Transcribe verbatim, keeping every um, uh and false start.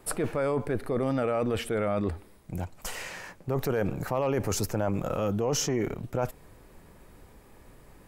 Pa je opet korona radila što je radila. Da. Doktore, hvala lijepo što ste nam došli.